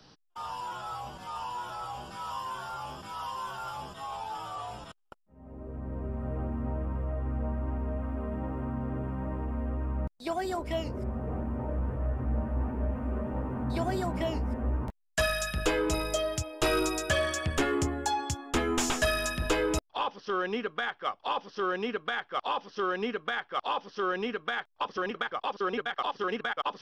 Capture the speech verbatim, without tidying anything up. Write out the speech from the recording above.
You're okay. You're okay. Officer in need of backup. Officer in need of backup. Officer in need of backup. Officer in need of backup. Officer in need of backup. Officer in need of backup. Officer in need of backup.